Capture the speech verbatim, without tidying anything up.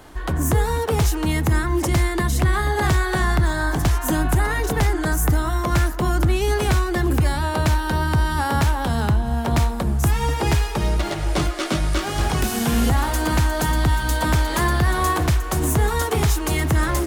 Zabierz mnie tam, gdzie nasz la la la la. Zatańczmy na stołach pod milionem gwiazd. La la la la la la. Zabierz mnie tam,